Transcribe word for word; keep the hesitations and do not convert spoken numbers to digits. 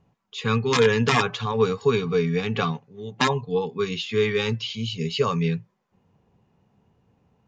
全国人大常委会委员长吴邦国为学员题写校名。